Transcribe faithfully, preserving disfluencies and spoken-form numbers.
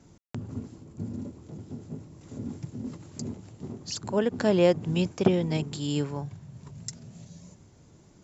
сколько лет дмитрию нагиеву